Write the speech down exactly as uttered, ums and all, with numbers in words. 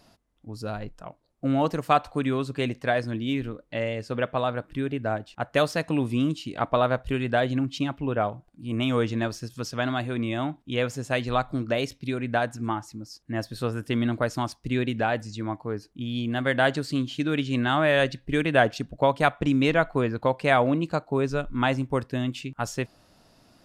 usar e tal. Um outro fato curioso que ele traz no livro é sobre a palavra prioridade. Até o século vinte, a palavra prioridade não tinha plural. E nem hoje, né? Você, você vai numa reunião e aí você sai de lá com dez prioridades máximas, né? As pessoas determinam quais são as prioridades de uma coisa. E, na verdade, o sentido original era de prioridade. Tipo, qual que é a primeira coisa? Qual que é a única coisa mais importante a ser